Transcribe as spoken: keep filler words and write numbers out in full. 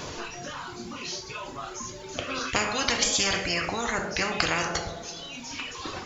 Погода в Сербии, город Белград.